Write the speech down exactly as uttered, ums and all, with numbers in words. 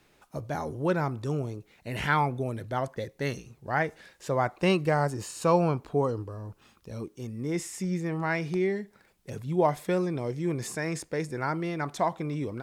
about what I'm doing and how I'm going about that thing, right? So I think, guys, it's so important, bro, that in this season right here, if you are feeling or if you're in the same space that I'm in, I'm talking to you. I'm not